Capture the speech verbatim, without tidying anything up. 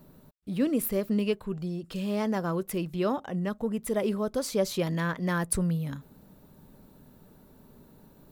UNICEF nĩ gĩkundi kĩheanaga ũteithio na kũgitĩra ihoto cia ciana na atumia.